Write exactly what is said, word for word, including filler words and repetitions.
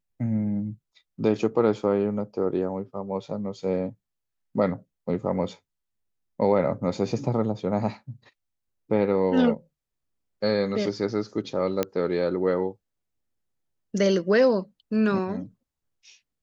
Mm, de hecho, por eso hay una teoría muy famosa, no sé, bueno, muy famosa, o bueno, no sé si está relacionada, Mm, pero eh, no sé pero- si has escuchado la teoría del huevo. ¿Del huevo? No. Ujú.